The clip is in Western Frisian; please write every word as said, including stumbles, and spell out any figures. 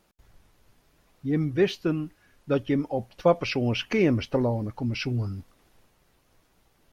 Jim wisten dat jim op twapersoans keamers telâne komme soene.